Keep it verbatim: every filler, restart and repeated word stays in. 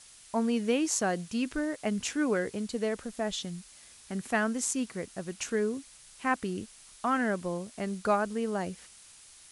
only they saw deeper and truer into their profession, and found the secret of a true, happy, honorable, and godly life.